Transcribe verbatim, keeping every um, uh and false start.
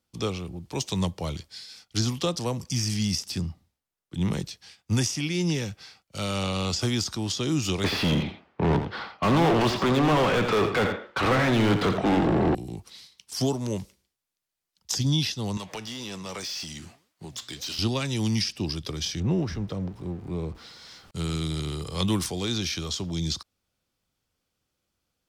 Даже вот просто напали. Результат вам известен. Понимаете? Население э, Советского Союза, России, вот, оно воспринимало это как крайнюю такую форму циничного нападения на Россию. Вот, сказать, желание уничтожить Россию. Ну, в общем, там э, э, Адольф Алаизович особо и не сказал.